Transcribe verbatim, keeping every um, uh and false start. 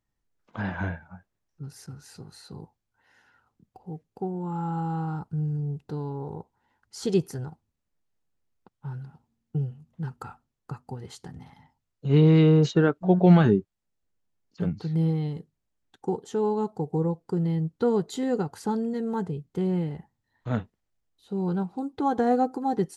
はいはいはい。そうそうそうそう。ここは、うーんと、私立の、あの、うん、なんか、学校でしたね。ええ、それは高校まで行っちえっとゃうんです。ね、こ小学校ご、ろくねんと中学さんねんまでいて、はい。そう、な、本当は大学まで